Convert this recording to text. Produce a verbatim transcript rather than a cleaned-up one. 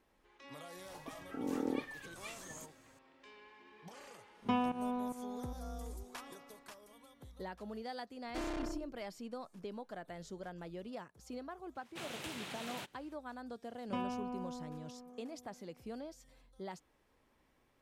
La comunidad latina es y siempre ha sido demócrata en su gran mayoría. Sin embargo, el Partido Republicano ha ido ganando terreno en los últimos años. En estas elecciones, las